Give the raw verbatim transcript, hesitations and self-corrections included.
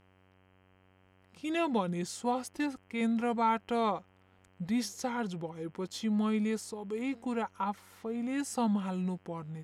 किनभने स्वास्थ्य केन्द्रबाट डिस्चार्ज भएपछि मैले सबै कुरा आफैले सम्हाल्नु पर्ने